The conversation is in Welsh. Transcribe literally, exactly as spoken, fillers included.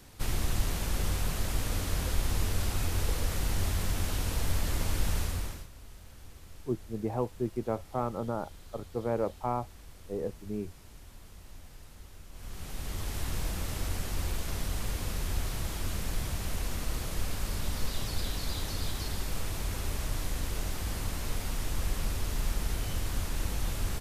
Wyt ti'n mynd i helpu gyda'r rhan yna ar gyfer y path, neu ydyn ni?